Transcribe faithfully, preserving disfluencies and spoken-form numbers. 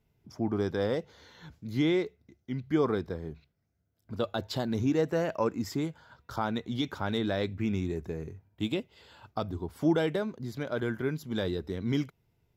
Food रहता है ये इम्प्योर रहता है, मतलब अच्छा नहीं रहता है और इसे खाने ये खाने लायक भी नहीं रहता है। ठीक है, अब देखो फूड आइटम जिसमें अडल्ट्रेंट्स मिलाए जाते हैं। मिल्क